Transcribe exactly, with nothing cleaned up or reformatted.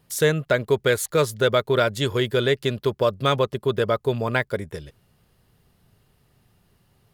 ସେନ୍ ତାଙ୍କୁ ପେଷ୍କସ୍ ଦେବାକୁ ରାଜି ହୋଇଗଲେ କିନ୍ତୁ ପଦ୍ମାବତୀକୁ ଦେବାକୁ ମନା କରିଦେଲେ ।